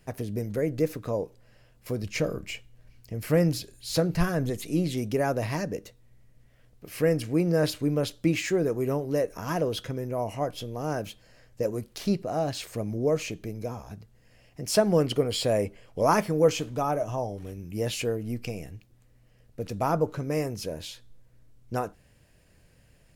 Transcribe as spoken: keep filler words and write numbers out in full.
life has been very difficult for the church. And friends, sometimes it's easy to get out of the habit. But friends, we must, we must be sure that we don't let idols come into our hearts and lives that would keep us from worshiping God. And someone's going to say, well, I can worship God at home. And yes, sir, you can. But the Bible commands us not